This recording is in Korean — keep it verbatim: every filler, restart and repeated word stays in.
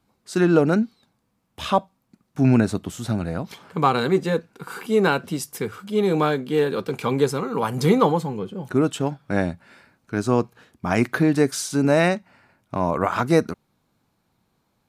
스릴러는 팝 부문에서 또 수상을 해요. 말하자면 이제 흑인 아티스트, 흑인 음악의 어떤 경계선을 완전히 넘어선 거죠. 그렇죠. 네. 그래서 마이클 잭슨의 어, 락의